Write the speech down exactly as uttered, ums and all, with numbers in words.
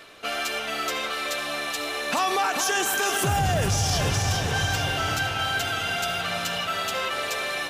How much is the fish?